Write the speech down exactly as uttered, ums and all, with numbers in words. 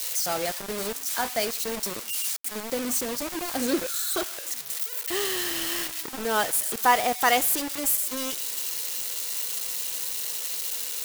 Sol e amanhã até explodir. Um delicioso orgasmo. Nossa, e pare, parece simples e